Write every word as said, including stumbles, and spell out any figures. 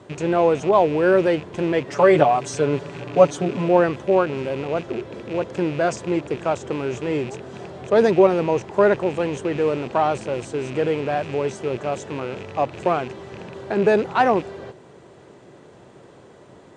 To know as well where they can make trade-offs and what's more important and what, what can best meet the customer's needs. So I think one of the most critical things we do in the process is getting that voice of the customer up front. And then I don't